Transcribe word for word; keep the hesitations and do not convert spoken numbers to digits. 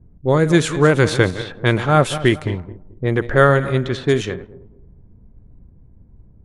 Why this reticence and half-speaking and apparent indecision?